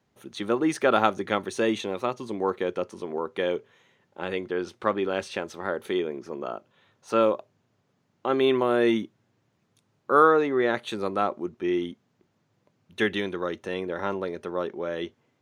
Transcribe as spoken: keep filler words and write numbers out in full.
You've at least got to have the conversation. If that doesn't work out, that doesn't work out. I think there's probably less chance of hard feelings on that. So, I mean, my early reactions on that would be they're doing the right thing. They're handling it the right way.